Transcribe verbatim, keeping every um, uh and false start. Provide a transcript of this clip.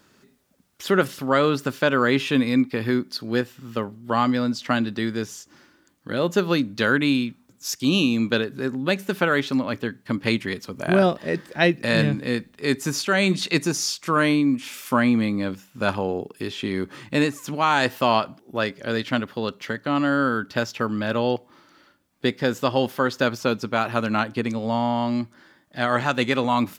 sort of throws the Federation in cahoots with the Romulans trying to do this relatively dirty scheme, but it, it makes the Federation look like they're compatriots with that. Well, it, I, and yeah. it it's a strange it's a strange framing of the whole issue, and it's why I thought, like, are they trying to pull a trick on her or test her mettle? Because the whole first episode's about how they're not getting along, or how they get along